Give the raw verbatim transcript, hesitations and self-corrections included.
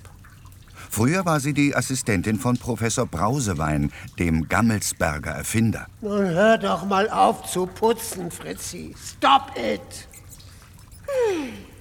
Früher war sie die Assistentin von Professor Brausewein, dem Gammelsberger Erfinder. Nun hör doch mal auf zu putzen, Fritzi. Stop it!